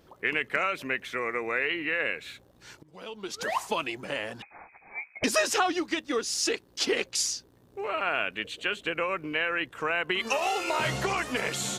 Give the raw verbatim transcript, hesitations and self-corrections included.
In a cosmic sort of way, yes. Well, Mister Funny Man, is this how you get your sick kicks? What? It's just an ordinary crabby... Oh, my goodness!